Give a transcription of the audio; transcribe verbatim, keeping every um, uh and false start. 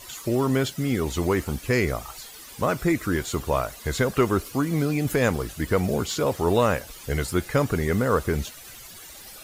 Four missed meals away from chaos. My Patriot Supply has helped over three million families become more self-reliant and is the company Americans